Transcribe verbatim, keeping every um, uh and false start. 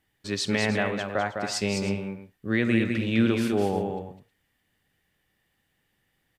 This man that was practicing really beautiful